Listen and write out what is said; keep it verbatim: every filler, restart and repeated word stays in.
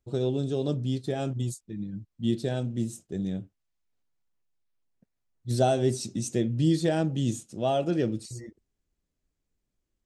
Lokal olunca ona Beauty and Beast deniyor. Beauty and Beast deniyor. Güzel ve ç- işte Beauty and Beast vardır ya bu çizgi.